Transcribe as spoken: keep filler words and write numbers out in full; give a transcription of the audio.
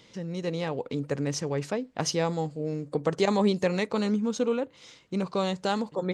ni tenía wi- internet ese wifi. Hacíamos un, compartíamos internet con el mismo celular y nos conectábamos con